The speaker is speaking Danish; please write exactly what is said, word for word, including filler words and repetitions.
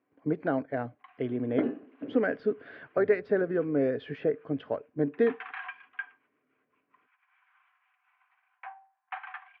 Mit navn er Eliminal, som altid, og i dag taler vi om uh, social kontrol. Men det